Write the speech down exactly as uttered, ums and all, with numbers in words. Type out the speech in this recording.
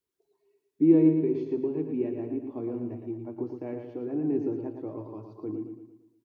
بیایید به اشتباه بی‌ادبی پایان دهیم و گسترش دادن نزاکت را آغاز کنیم.